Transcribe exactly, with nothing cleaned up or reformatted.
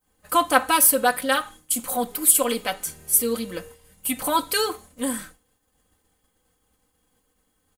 Quand t'as pas ce bac-là, tu prends tout sur les pattes. C'est horrible. Tu prends tout.